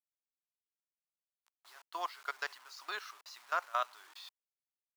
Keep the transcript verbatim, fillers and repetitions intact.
Я тоже, когда тебя слышу, всегда радуюсь.